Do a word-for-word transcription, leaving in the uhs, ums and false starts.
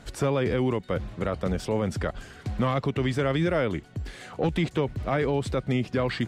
v celej Európe, vrátane Slovenska. No a ako to vyzerá v Izraeli? O týchto aj o ostatných ďalších